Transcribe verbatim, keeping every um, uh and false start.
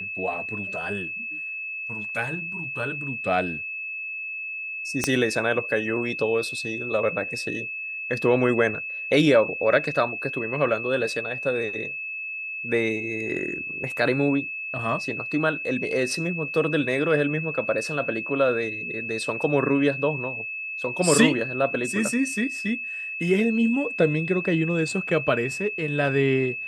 Buah, brutal. Brutal, brutal, brutal. Sí, sí, la escena de los Kaiju y todo eso, sí, la verdad que sí, estuvo muy buena. Ey, ahora que estábamos, que estuvimos hablando de la escena esta de, de Scary Movie, Ajá. si no estoy mal, el, ese mismo actor del negro es el mismo que aparece en la película de, de Son como rubias dos, ¿no? Son como Sí, rubias en la sí, película. sí, sí, sí. Y es el mismo, también creo que hay uno de esos que aparece en la de